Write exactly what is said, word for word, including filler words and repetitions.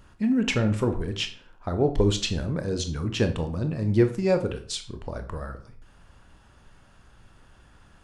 in return for which I will post him as no gentleman and give the evidence, replied Brierly.